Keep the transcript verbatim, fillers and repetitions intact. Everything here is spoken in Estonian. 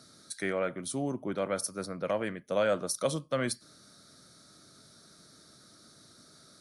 risk ei ole küll suur, kuid arvestades nende ravimite laialdast kasutamist,